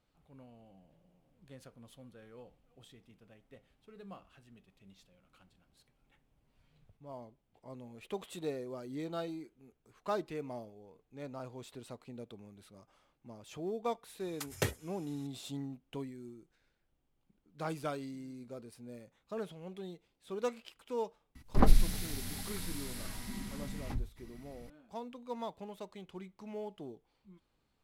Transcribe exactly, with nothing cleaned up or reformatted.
この原作の存在を教えていただいて、それでまあ初めて手にしたような感じなんですけどね。まあ、あの一口では言えない深いテーマを、ね、内包している作品だと思うんですが、まあ、小学生の妊娠という題材がですね、かなりその本当にそれだけ聞くとかなりショッキングでびっくりするような話なんですけども、監督がまあこの作品取り組もうと